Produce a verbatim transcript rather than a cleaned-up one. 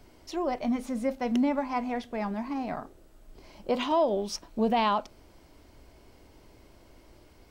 through it, and it's as if they've never had hairspray on their hair. It holds without